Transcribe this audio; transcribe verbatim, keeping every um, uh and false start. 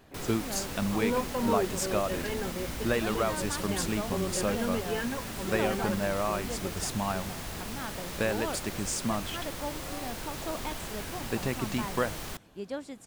Boots and wig lie discarded. Layla rouses from sleep on the sofa. They open their eyes with a smile. Their lipstick is smudged. They take a deep breath.